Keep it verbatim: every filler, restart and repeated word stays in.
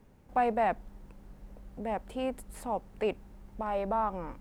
ไปแบบแบบที่สอบติดไปบ้าง